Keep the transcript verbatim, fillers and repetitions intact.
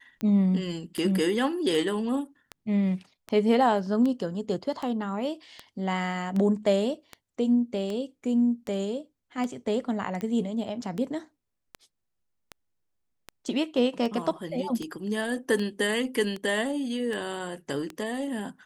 Ừm, Ừm, kiểu, ừm, kiểu giống vậy luôn á. ừm. Thế thế là giống như, kiểu như, tiểu thuyết hay nói ấy, là bốn tế: tinh tế, kinh tế, hai chữ tế còn lại là cái gì nữa nhỉ? Em chả biết nữa. Chị biết cái cái cái Ờ, tốt Hình tế như không? chị cũng nhớ tinh tế, kinh tế với, ơ, tử tế ha.